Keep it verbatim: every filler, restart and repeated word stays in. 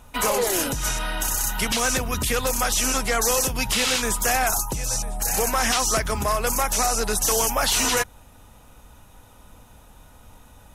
Get money with killer, my shooter got rolled with killing in style. For my house like a mall, in my closet a store, in my shoe rack.